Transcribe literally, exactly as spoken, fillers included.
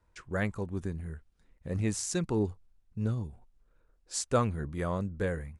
rankled within her, and his simple no stung her beyond bearing.